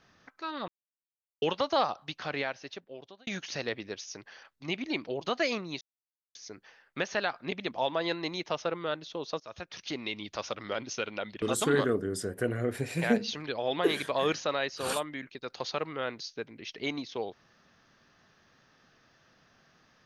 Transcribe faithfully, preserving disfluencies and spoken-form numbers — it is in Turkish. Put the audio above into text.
Tamam. Orada da bir kariyer seçip orada da yükselebilirsin. Ne bileyim orada da en iyisisin. Mesela ne bileyim Almanya'nın en iyi tasarım mühendisi olsa zaten Türkiye'nin en iyi tasarım mühendislerinden biri. Burası Anladın mı? öyle oluyor zaten abi. Yani şimdi Almanya gibi ağır sanayisi olan bir ülkede tasarım mühendislerinde işte en iyisi ol.